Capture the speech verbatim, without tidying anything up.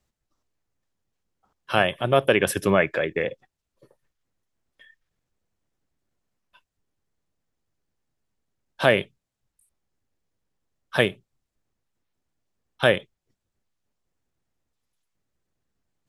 はい。あのあたりが瀬戸内海で、はい。はい。はい。